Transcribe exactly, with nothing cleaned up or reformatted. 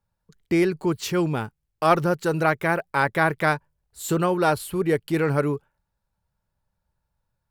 Telco छेउमा अर्धचन्द्राकार आकारका सुनौला सूर्य किरणहरू